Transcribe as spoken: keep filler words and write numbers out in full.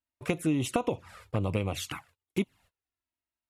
決意したと述べました。